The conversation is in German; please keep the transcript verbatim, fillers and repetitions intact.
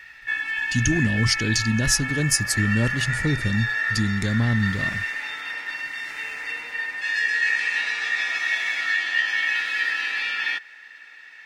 Die Donau stellte die nasse Grenze zu den nördlichen Völkern, den Germanen, dar.